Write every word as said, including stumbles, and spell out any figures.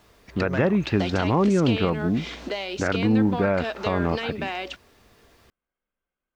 و دری که زمانی آنجا بود در دور دست تا ناپدید.